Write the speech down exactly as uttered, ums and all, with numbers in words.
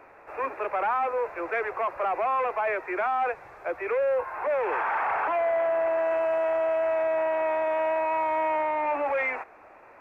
Tudo preparado, Eusébio corre para a bola, vai atirar, atirou, gol! Gol!